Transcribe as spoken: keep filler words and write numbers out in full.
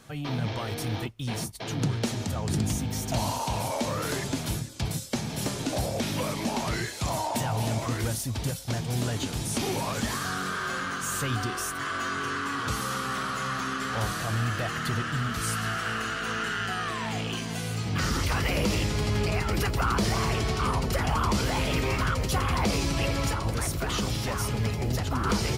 Biting the East Tour twenty sixteen. Italian progressive death metal legends. Sadist. All coming back to the East. The special guest on the whole tour.